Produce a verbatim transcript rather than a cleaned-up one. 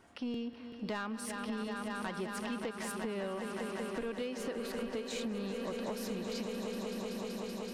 Dámský a dětský textil. Prodej se uskuteční od osmi třicet.